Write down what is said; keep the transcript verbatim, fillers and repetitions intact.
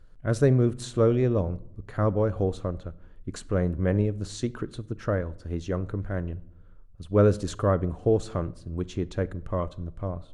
As they moved slowly along, the cowboy horse hunter explained many of the secrets of the trail to his young companion, as well as describing horse hunts in which he had taken part in the past.